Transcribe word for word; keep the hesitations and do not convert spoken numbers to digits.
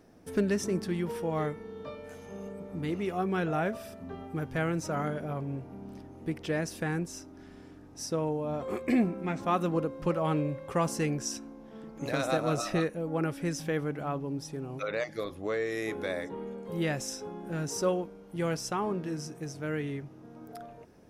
I've been listening to you for maybe all my life. My parents are um, big jazz fans, so uh, my father would have put on Crossings because uh, that was his, uh, one of his favorite albums, you know. Oh, that goes way back. Yes. Uh, so your sound is, is very